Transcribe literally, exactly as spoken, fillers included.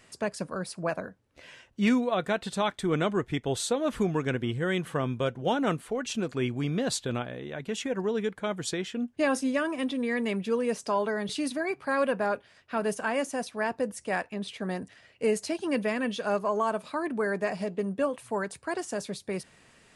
aspects of Earth's weather. You uh, got to talk to a number of people, some of whom we're going to be hearing from, but one, unfortunately, we missed, and I, I guess you had a really good conversation? Yeah, it was a young engineer named Julia Stalder, and she's very proud about how this I S S RapidScat instrument is taking advantage of a lot of hardware that had been built for its predecessor space